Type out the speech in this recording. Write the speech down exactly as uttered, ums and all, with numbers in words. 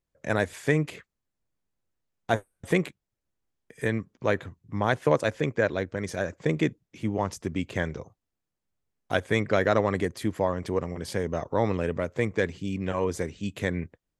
and I think, I think, in like my thoughts, I think that like Benny said, I think it he wants to be Kendall. I think like I don't want to get too far into what I'm going to say about Roman later, but I think that he knows that he can